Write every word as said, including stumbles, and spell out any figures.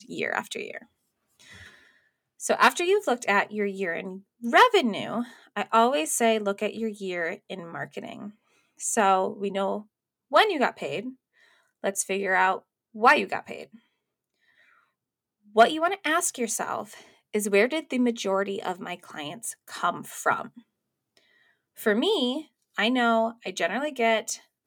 year after year. So after you've looked at your year in revenue, I always say look at your year in marketing. So we know when you got paid. Let's figure out why you got paid. What you want to ask yourself is, where did the majority of my clients come from? For me, I know I generally get